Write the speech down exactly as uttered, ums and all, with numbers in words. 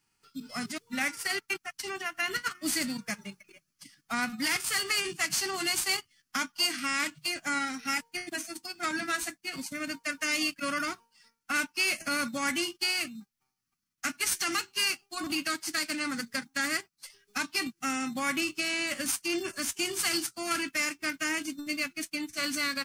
जो blood cell में infection हो जाता है ना, उसे दूर करने के लिए। ब्लड सेल में इन्फेक्शन होने से आपके हार्ट के हार्ट के मसल्स को प्रॉब्लम आ सकती है, उसमें मदद करता है ये क्लोरोडॉक। आपके बॉडी के आपके स्टमक के को डिटॉक्सिफाई करने में मदद करता है। आपके बॉडी के स्किन स्किन सेल्स को रिपेयर करता है, जितने भी आपके स्किन सेल्स हैं अगर